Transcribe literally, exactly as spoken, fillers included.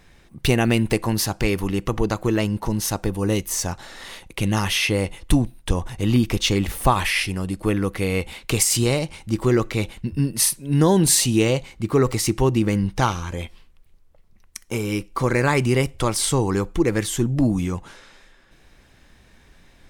pienamente consapevoli. È proprio da quella inconsapevolezza che nasce tutto, è lì che c'è il fascino di quello che, che si è, di quello che n- non si è, di quello che si può diventare. E correrai diretto al sole oppure verso il buio.